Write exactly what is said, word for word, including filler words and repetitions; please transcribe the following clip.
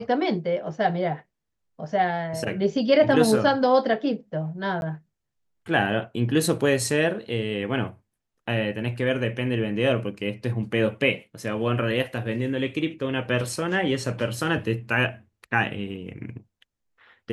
directamente. O sea, mirá. O sea, ni Exacto. siquiera estamos Incluso, usando otra cripto, nada. claro, incluso puede ser, eh, bueno, eh, tenés que ver, depende del vendedor, porque esto es un P dos P. O sea, vos en realidad estás vendiéndole cripto a una persona y esa persona te está, ca- eh,